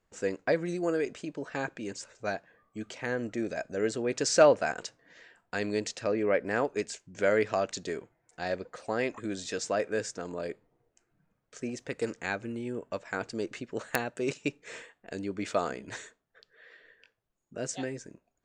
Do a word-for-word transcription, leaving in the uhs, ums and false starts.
thing. I really want to make people happy and stuff like that. You can do that. There is a way to sell that. I'm going to tell you right now, it's very hard to do. I have a client who's just like this, and I'm like, please pick an avenue of how to make people happy, and you'll be fine. That's yeah. amazing.